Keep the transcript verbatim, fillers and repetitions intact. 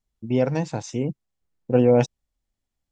viernes así, pero yo